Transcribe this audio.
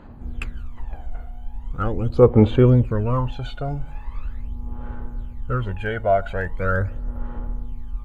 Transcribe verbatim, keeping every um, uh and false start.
Outlets up in ceiling for alarm system. There's a J box right there.